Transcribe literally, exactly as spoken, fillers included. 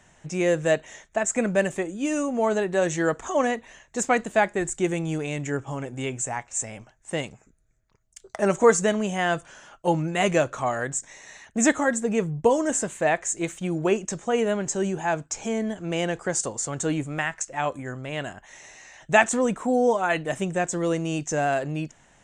idea that that's going to benefit you more than it does your opponent, despite the fact that it's giving you and your opponent the exact same thing. And of course, then we have Omega cards. These are cards that give bonus effects if you wait to play them until you have ten mana crystals, so until you've maxed out your mana. That's really cool. I, I think that's a really neat, uh, neat